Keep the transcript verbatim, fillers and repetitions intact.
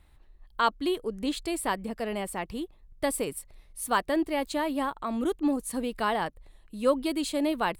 आपली उद्दिष्टे साध्य करण्यासाठी तसेच स्वातंत्र्याच्या ह्या अमृतमहोत्सवी काळात योग्य दिशेने वाटचाल